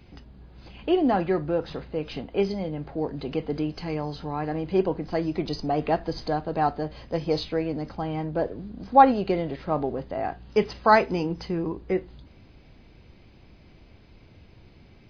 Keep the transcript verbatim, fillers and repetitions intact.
Even though your books are fiction, isn't it important to get the details right? I mean, people could say you could just make up the stuff about the, the history and the Klan, but why do you get into trouble with that? It's frightening to... It,